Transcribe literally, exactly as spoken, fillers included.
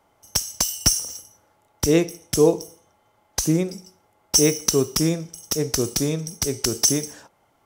एक दो तीन, एक दो तीन, एक दो तीन, एक दो तीन।